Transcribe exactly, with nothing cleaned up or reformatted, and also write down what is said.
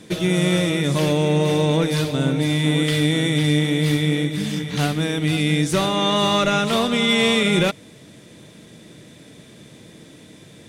های منی همه میذارن و میرن